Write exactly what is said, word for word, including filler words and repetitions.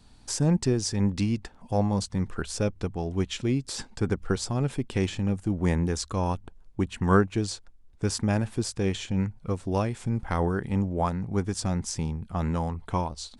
Scent is indeed almost imperceptible, which leads to the personification of the wind as God, which merges this manifestation of life and power in one with its unseen, unknown cause.